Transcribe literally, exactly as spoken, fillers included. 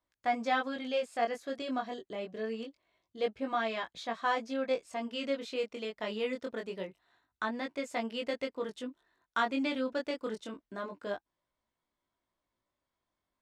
തഞ്ചാവൂരിലെ സരസ്വതി മഹൽ ലൈബ്രറിയിൽ ലഭ്യമായ ഷഹാജിയുടെ സംഗീതവിഷയത്തിലെ കൈയെഴുത്തുപ്രതികൾ അന്നത്തെ സംഗീതത്തെക്കുറിച്ചും അതിന്റെ രൂപത്തെക്കുറിച്ചും നമുക്ക്